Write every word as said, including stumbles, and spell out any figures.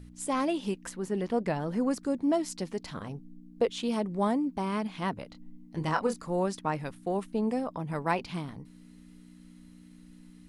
Sally Hicks was a little girl who was good most of the time, but she had one bad habit, and that was caused by her forefinger on her right hand.